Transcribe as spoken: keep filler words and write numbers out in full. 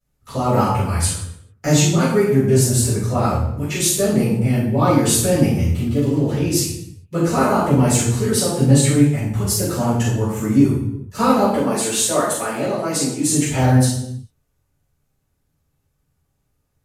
Cloud Optimizer. As you migrate your business to the cloud, what you're spending and why you're spending it can get a little hazy. But Cloud Optimizer clears up the mystery and puts the cloud to work for you. Cloud Optimizer starts by analyzing usage patterns